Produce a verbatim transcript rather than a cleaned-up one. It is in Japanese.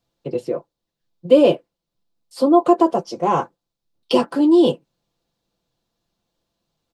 けですよ。で、その方たちが逆に